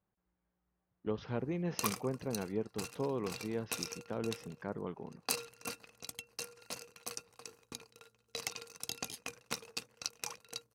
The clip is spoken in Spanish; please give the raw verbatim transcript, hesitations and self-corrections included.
Los jardines se encuentran abiertos todos los días y visitables sin cargo alguno.